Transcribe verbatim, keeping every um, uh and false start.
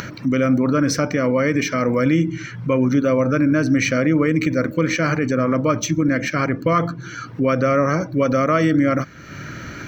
بلندبردن سطح عواید شهرولی با وجود آوردن نظم شهری و اینکه در کل شهر جلال آباد چگونه یک شهر پاک و دارای معیارهای